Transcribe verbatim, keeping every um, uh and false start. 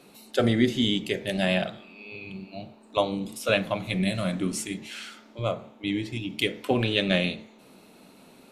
จะมีวิธีเก็บยังไงอ่ะลองแสดงความเห็นให้หน่อยดูสิว่าแบบมีวิธีเก็บพวกนี้ยังไง